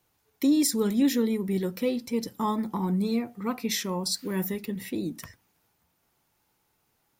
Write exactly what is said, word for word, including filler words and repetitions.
These will usually be located on or near rocky shores where they can feed.